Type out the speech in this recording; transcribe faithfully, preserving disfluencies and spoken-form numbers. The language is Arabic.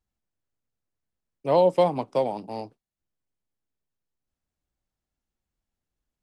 اه فاهمك طبعا اه.